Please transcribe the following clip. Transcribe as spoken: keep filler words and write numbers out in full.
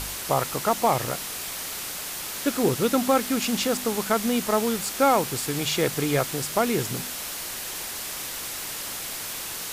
Парк Окапарра. Так вот, в этом парке очень часто в выходные проводят скауты, совмещая приятное с полезным.